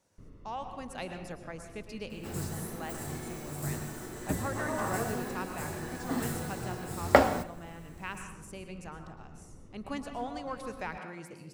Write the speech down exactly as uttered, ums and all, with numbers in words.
All Quince items are priced fifty to eighty percent less than similar brands. By partnering directly with top factories, Quince cuts out the cost of the middleman and passes the savings on to us. And Quince only works with factories that use